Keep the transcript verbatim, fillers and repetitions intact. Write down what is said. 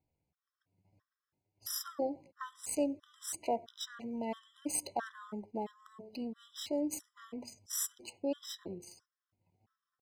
So, simply structure my list around my motivations and situations.